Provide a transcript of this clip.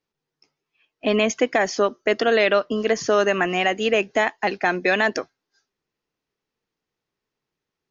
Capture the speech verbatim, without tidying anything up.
En este caso Petrolero ingresó de manera directa al campeonato.